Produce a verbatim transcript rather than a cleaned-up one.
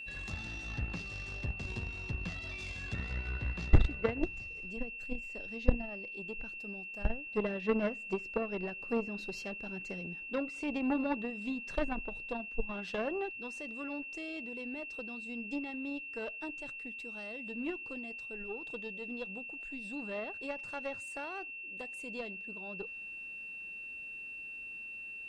Dent, directrice régionale et départementale de la jeunesse, des sports et de la cohésion sociale par intérim. Donc c'est des moments de vie très importants pour un jeune, dans cette volonté de les mettre dans une dynamique interculturelle, de mieux connaître l'autre, de devenir beaucoup plus ouvert et à travers ça d'accéder à une plus grande